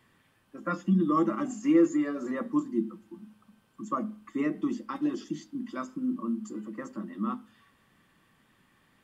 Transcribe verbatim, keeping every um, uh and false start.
dass das viele Leute als sehr, sehr, sehr positiv empfunden haben. Und zwar quer durch alle Schichten, Klassen und äh, Verkehrsteilnehmer.